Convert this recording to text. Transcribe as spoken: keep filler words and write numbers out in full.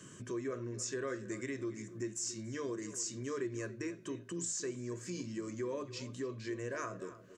Io annunzierò il decreto di, del Signore. Il Signore mi ha detto: tu sei mio figlio, io oggi ti ho generato.